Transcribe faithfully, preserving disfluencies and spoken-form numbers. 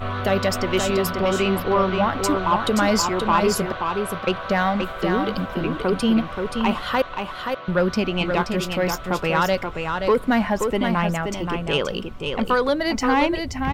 digestive issues, bloating, or want to optimize your body's ability to break down food, including protein, I highly rotating in Doctor's Choice Probiotic. Both my husband and I now take it daily. And for a limited time,